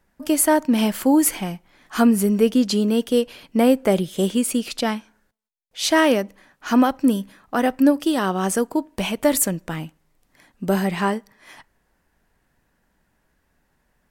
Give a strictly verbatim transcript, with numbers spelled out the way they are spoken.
کے ساتھ محفوظ ہیں، ہم زندگی جینے کے نئے طریقے ہی سیکھ جائیں۔ شاید ہم اپنی اور اپنوں کی آوازوں کو بہتر سن پائیں۔ بہرحال